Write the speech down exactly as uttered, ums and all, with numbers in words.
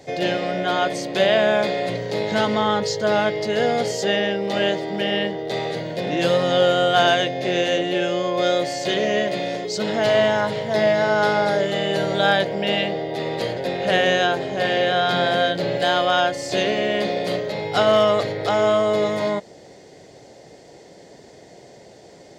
Do not spare, come on, start to sing with me. You'll like it, you will see. So hey, hey, you like me. Hey, hey, now I see. Oh, oh.